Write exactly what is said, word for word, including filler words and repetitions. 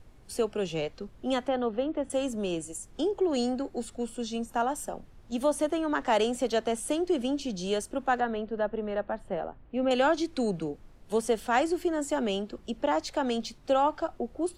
o seu projeto em até noventa e seis meses, incluindo os custos de instalação. E você tem uma carência de até cento e vinte dias para o pagamento da primeira parcela. E o melhor de tudo, você faz o financiamento e praticamente troca o custo